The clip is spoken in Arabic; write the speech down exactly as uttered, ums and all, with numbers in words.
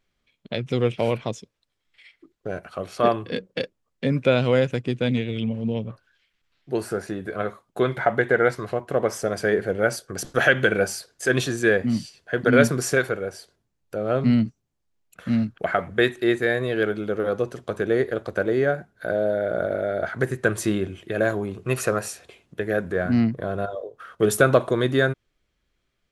اعتبر الحوار حصل. لا، خلصان. اه- اه- انت هواياتك ايه تاني غير الموضوع ده؟ بص يا سيدي، انا كنت حبيت الرسم فتره، بس انا سيء في الرسم، بس بحب الرسم، تسالنيش ازاي. مم. بحب مم. الرسم بس سيء في الرسم. تمام. مم. مم. وحبيت ايه تاني غير الرياضات القتاليه القتاليه أه حبيت التمثيل، يا لهوي نفسي امثل بجد يعني مم. يعني انا والستاند اب كوميديان.